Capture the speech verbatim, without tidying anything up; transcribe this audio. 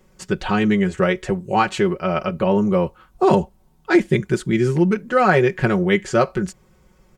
the timing is right to watch a, a golem go, oh, I think this wheat is a little bit dry. And it kind of wakes up and